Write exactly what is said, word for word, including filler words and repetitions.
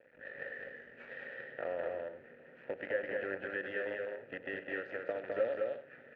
Um, hope you guys enjoyed the video. If you did, give us a thumbs up.